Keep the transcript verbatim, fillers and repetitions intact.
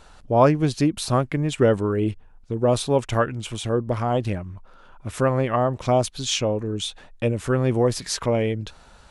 While he was deep sunk in his reverie, the rustle of tartans was heard behind him. A friendly arm clasped his shoulders, and a friendly voice exclaimed,